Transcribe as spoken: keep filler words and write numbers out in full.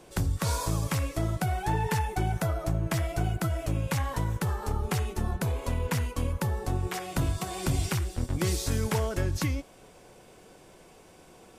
你是我的情。